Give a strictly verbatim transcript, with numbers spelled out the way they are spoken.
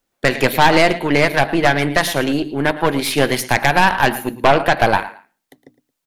Pel que fa a l'Hèrcules, ràpidament assolí una posició destacada al futbol català.